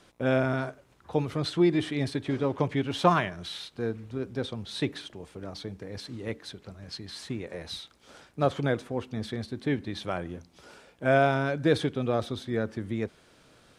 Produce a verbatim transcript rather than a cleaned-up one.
uh, kommer från Swedish Institute of Computer Science. Det, det, det som S I X står för, det är alltså inte S I X utan S I C S. Nationellt forskningsinstitut i Sverige. Uh, dessutom då associerat till V